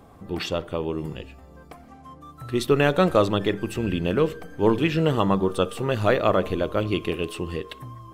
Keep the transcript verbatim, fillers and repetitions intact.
բուժսարքավորումներ։ Քրիստոնեական կազմակերպություն լինելով, World Vision-ը համագործակցում է հայ առաքելական եկեղեցու հետ։